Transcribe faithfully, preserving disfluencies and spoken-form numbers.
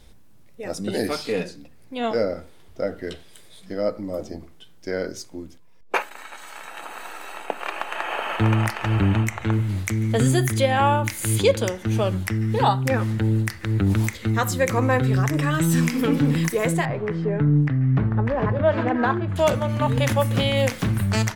Ja. Das bin Nicht ich. vergessen. Ja. ja, danke. Piraten Martin, der ist gut. Das ist jetzt der vierte schon. Ja. ja. Herzlich willkommen beim Piratencast. Wie heißt der eigentlich hier? Haben wir, haben wir, wir haben nach wie vor immer noch P V P